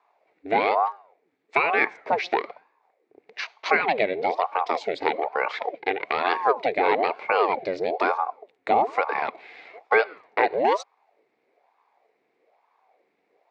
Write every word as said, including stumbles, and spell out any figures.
What? Very interesting. Trying to get a Disney princess who's had depression, and I hope to God my private Disney doesn't go for that. But at least